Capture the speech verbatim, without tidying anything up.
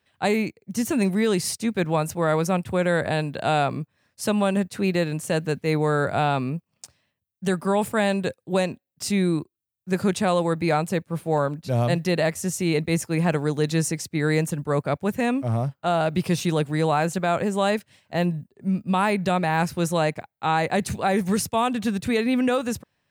I did something really stupid once where I was on Twitter and um, someone had tweeted and said that they were um, their girlfriend went to the Coachella where Beyonce performed uh-huh. and did ecstasy and basically had a religious experience and broke up with him uh-huh. uh, because she like realized about his life. And my dumb ass was like, I I, t- I responded to the tweet. I didn't even know this.